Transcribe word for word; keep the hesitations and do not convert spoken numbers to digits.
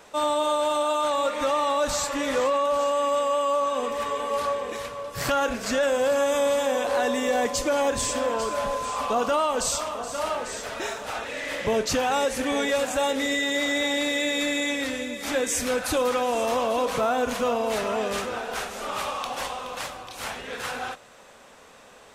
داشتی و خرج علی اکبر شد داداش، با که از روی زمین جسم تو را بردار.